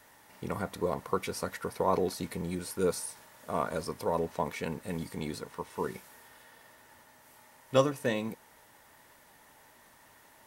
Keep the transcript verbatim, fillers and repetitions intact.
You don't have to go out and purchase extra throttles. You can use this uh, as a throttle function, and you can use it for free. Another thing,